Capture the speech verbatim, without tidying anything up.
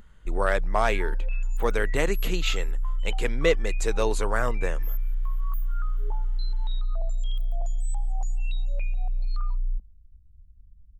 They were admired for their dedication and commitment to those around them.